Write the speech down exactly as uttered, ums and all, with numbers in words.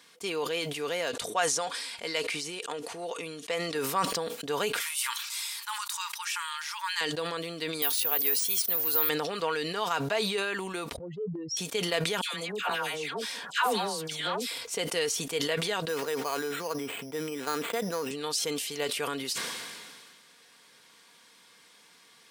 et aurait duré trois ans. L'accusé encourt une peine de vingt ans de réclusion. Dans votre prochain journal, dans moins d'une demi-heure sur Radio six, nous vous emmènerons dans le nord à Bailleul où le projet de cité de la bière mené par la région avance bien. Cette cité de la bière devrait voir le jour d'ici deux mille vingt-sept dans une ancienne filature industrielle.